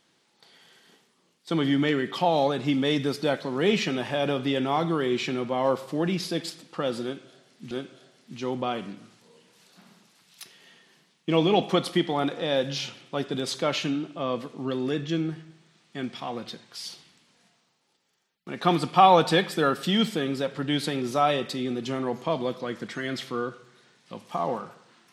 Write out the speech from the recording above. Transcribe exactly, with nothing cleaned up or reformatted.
Some of you may recall that he made this declaration ahead of the inauguration of our forty-sixth president, Joe Biden. You know, little puts people on edge, like the discussion of religion and politics. When it comes to politics, there are few things that produce anxiety in the general public like the transfer of power.